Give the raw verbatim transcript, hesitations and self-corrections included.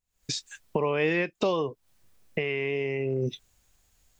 Probé de todo. Eh,